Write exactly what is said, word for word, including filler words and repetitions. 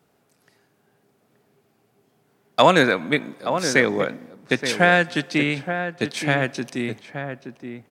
I want to make, I want to say a word. The tragedy, the tragedy, the tragedy.